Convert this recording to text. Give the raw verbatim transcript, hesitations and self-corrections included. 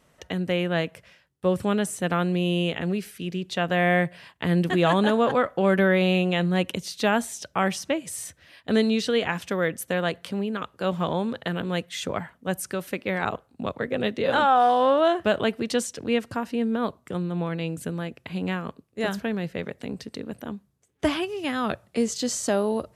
and they like both want to sit on me, and we feed each other, and we all know what we're ordering, and like it's just our space. And then usually afterwards they're like, can we not go home? And I'm like, sure, let's go figure out what we're gonna do. Oh, but like we just we have coffee and milk in the mornings and like hang out. Yeah, that's probably my favorite thing to do with them. The hanging out is just so